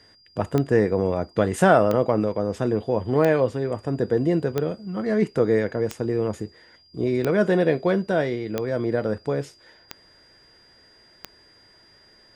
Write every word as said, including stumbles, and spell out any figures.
bastante como actualizado, ¿no? Cuando, cuando salen juegos nuevos, soy bastante pendiente, pero no había visto que, que había salido uno así. Y lo voy a tener en cuenta y lo voy a mirar después.